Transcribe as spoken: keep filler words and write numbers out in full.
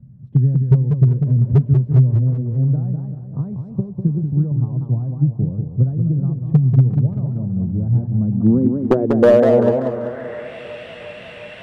Instagram photo and Pinterest reel handling. And I, I spoke to this Real Housewives before, but I didn't get an opportunity to do a one-on-one interview. I had my great friend Marianne.